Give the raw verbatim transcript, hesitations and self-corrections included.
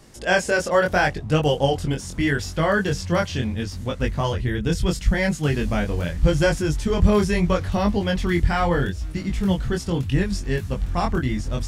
S S Artifact Double Ultimate Spear. Star Destruction is what they call it here. This was translated, by the way. Possesses two opposing but complementary powers. The Eternal Crystal gives it the properties of